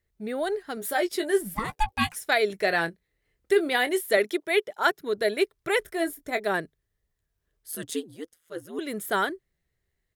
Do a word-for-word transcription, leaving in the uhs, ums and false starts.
میون ہمسایہ چھنہٕ زانٛہہ تہ ٹیکس فایل کران تہٕ میٛانہ سڑکہ پیٹھ اتھ متعلق پریتھ کٲنسہ تھیکان۔ سہ چھ یُتھ فضوٗل انسان۔